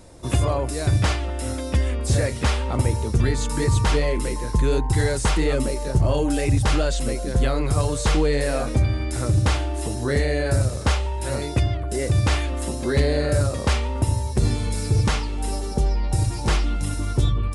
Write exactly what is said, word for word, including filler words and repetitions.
Before, yeah. Check it. I make the rich bitch beg, make the good girl still, make the old ladies blush, make the young hoes squeal. Huh. For real. Huh. Yeah. For real.